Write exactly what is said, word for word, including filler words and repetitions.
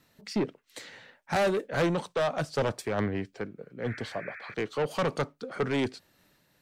كثير. هذه هي نقطة أثرت في عملية الانتخابات حقيقة، وخرقت حرية